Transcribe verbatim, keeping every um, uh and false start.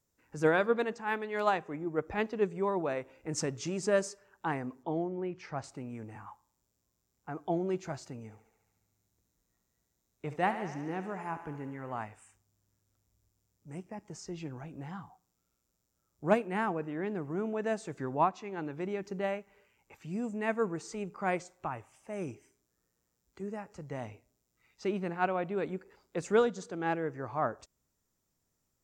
Has there ever been a time in your life where you repented of your way and said, Jesus, I am only trusting you now. I'm only trusting you. If that has never happened in your life, make that decision right now. Right now, whether you're in the room with us or if you're watching on the video today, if you've never received Christ by faith, do that today. Say, Ethan, how do I do it? You, it's really just a matter of your heart.